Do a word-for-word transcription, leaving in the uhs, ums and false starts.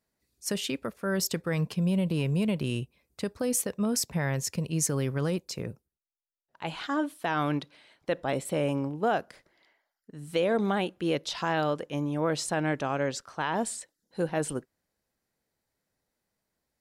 So she prefers to bring community immunity to a place that most parents can easily relate to. I have found that by saying, look, there might be a child in your son or daughter's class who has